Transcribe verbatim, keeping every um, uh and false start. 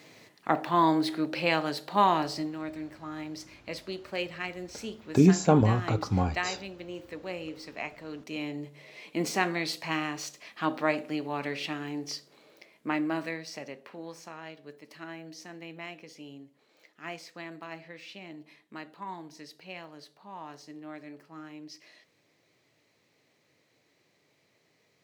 Our palms grew pale as paws in northern climes as we played hide and seek with sunken dimes, diving beneath the waves of echoed din. In summers past, how brightly water shines. My mother sat at poolside with the Times Sunday magazine. I swam by her shin, my palms as pale as paws in northern climes,